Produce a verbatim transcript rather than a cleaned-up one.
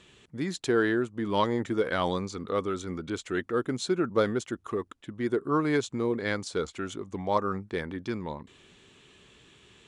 These terriers belonging to the Allens and others in the district are considered by Mister Cook to be the earliest known ancestors of the modern Dandy Dinmont.